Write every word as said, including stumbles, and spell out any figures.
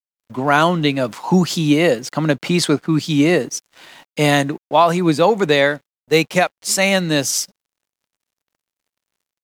grounding of who he is, coming to peace with who he is. And while he was over there, they kept saying this